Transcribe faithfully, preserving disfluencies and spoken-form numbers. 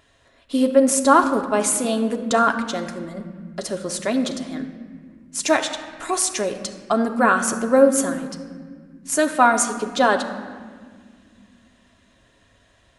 He had been startled by seeing the dark gentleman, a total stranger to him, stretched prostrate on the grass at the roadside. So far as he could judge,